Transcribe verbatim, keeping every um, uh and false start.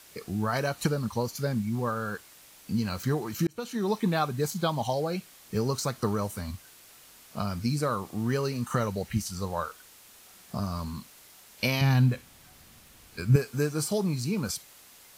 right up to them and close to them, you are, you know, if you're, if you, especially if you're looking down the distance down the hallway, it looks like the real thing. Uh, these are really incredible pieces of art. Um, and the, the, this whole museum is